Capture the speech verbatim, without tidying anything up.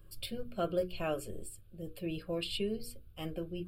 Two public houses, the Three Horseshoes and the Wheat